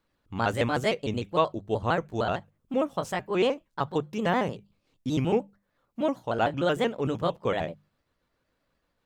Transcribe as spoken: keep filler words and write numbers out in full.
মাজে মাজে এনেকুৱা উপহাৰ পোৱা মোৰ সঁচাকৈয়ে আপত্তি নাই। ই মোক মোৰ শলাগ লোৱা যেন অনুভৱ কৰায়।